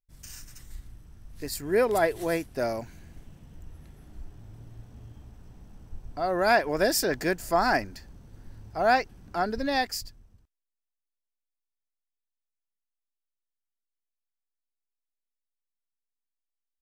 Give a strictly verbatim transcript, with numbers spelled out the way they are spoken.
It's real lightweight though. All right, well, this is a good find. All right, on to the next.